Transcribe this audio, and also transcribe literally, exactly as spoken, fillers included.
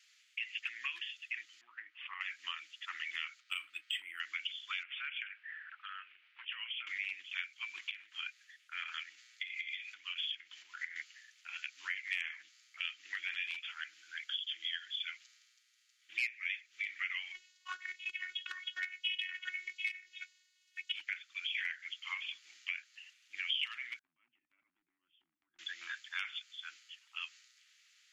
It's the most important five months coming up of the two-year legislative session, um, which also means that public input um, is the most important uh, right now, uh, more than any time in the next two years. So we invite we invite all of our constituents across Greenwich, Stamford, and New Canaan to, to keep as close track as possible. But you know, starting with the budget, that'll be the most important thing that passes. And um,